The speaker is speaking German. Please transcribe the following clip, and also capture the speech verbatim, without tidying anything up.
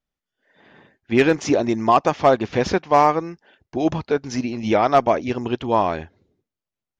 Während sie an den Marterpfahl gefesselt waren, beobachteten sie die Indianer bei ihrem Ritual.